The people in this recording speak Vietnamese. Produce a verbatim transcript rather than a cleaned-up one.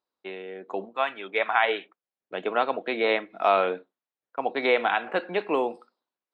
thì cũng có nhiều game hay, và trong đó có một cái game ờ có một cái game mà anh thích nhất luôn